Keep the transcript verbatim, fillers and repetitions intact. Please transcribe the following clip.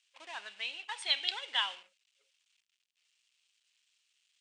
Curava, bem, assim, é bem legal.